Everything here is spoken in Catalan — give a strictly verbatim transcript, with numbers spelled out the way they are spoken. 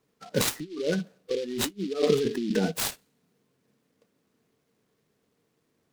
Escriure per a llegir i altres activitats.